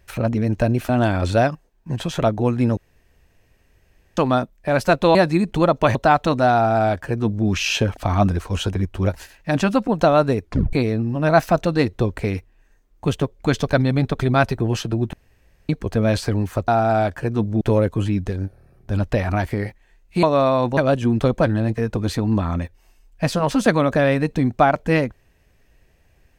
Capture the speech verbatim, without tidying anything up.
fra di vent'anni fa NASA, non so se era Goldin o... insomma era stato addirittura poi votato da credo Bush padre forse addirittura, e a un certo punto aveva detto che non era affatto detto che questo, questo cambiamento climatico fosse dovuto, poteva essere un fatto credo buttore così del, della terra, che io avevo aggiunto e poi non è neanche detto che sia un male. Adesso non so se quello che avevi detto in parte